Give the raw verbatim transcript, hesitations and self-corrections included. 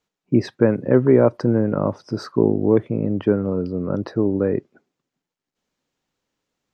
He spent every afternoon after school working in journalism until late.